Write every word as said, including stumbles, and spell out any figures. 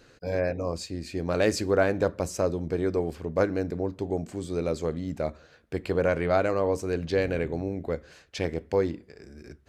Eh no, sì, sì, ma lei sicuramente ha passato un periodo probabilmente molto confuso della sua vita, perché per arrivare a una cosa del genere comunque, cioè che poi eh,